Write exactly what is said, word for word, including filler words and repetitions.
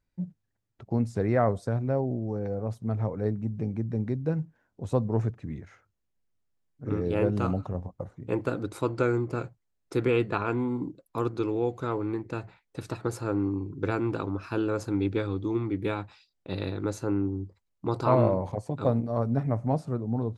تكون سريعة وسهلة ورأس مالها قليل جدا جدا جدا قصاد بروفيت كبير. مم. آه، يعني ده اللي انت ممكن أفكر فيه. انت بتفضل انت تبعد عن ارض الواقع، وان انت تفتح مثلا براند او محل مثلا بيبيع هدوم، بيبيع آه مثلا مطعم اه خاصة او اه ان احنا في مصر الامور